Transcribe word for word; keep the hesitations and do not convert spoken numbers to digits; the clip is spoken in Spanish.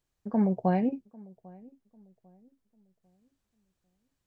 ¿Como cuál?